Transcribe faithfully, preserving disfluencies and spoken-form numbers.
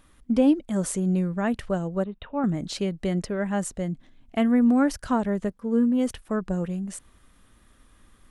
Dame Ilse knew right well what a torment she had been to her husband, and remorse caught her the gloomiest forebodings.